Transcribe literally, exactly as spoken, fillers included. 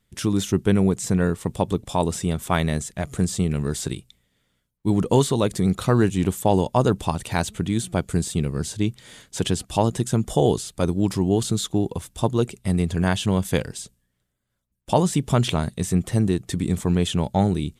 Julius Rabinowitz Center for Public Policy and Finance at Princeton University. We would also like to encourage you to follow other podcasts produced by Princeton University, such as Politics and Polls by the Woodrow Wilson School of Public and International Affairs. Policy Punchline is intended to be informational only